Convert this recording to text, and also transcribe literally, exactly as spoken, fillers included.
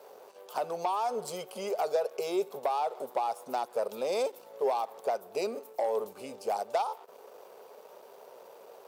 हनुमान जी की अगर एक बार उपासना कर लें तो आपका दिन और भी ज्यादा